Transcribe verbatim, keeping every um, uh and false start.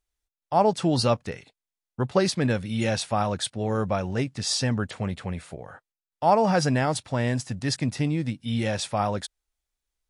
AutoTools Update. Replacement of E S File Explorer by late December twenty twenty-four. Autel has announced plans to discontinue the E S File Explorer.